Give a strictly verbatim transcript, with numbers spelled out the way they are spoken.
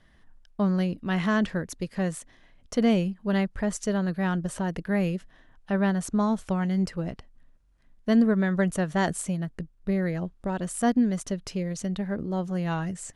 Only my hand hurts because today, when I pressed it on the ground beside the grave, I ran a small thorn into it. Then the remembrance of that scene at the burial brought a sudden mist of tears into her lovely eyes.